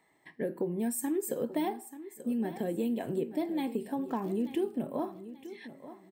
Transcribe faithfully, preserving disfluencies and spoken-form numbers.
rồi cùng nhau sắm sửa Tết. Nhưng mà thời gian dọn dẹp Tết nay thì không còn như trước nữa.